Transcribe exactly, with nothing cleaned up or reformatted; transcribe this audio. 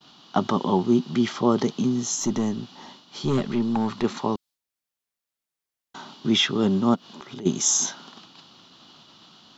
About a week before the incident, he had removed the faulty which were not placed.